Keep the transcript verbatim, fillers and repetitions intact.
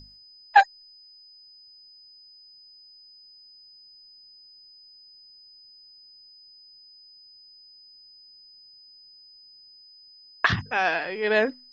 Ah, gracias.